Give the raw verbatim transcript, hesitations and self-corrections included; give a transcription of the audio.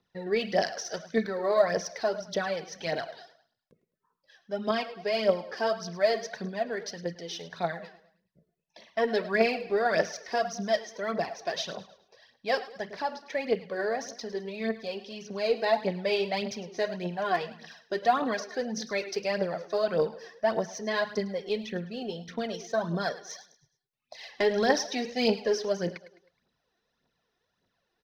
Redux of Figueroa's Cubs Giants getup. The Mike Vail Cubs Reds commemorative edition card. And the Ray Burris Cubs Mets throwback special. Yep, the Cubs traded Burris to the New York Yankees way back in May nineteen seventy-nine, but Donruss couldn't scrape together a photo that was snapped in the intervening twenty-some months. And lest you think this was a